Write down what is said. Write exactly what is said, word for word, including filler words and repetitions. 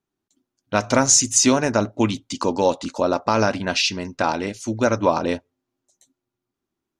La transizione dal polittico gotico alla pala rinascimentale fu graduale.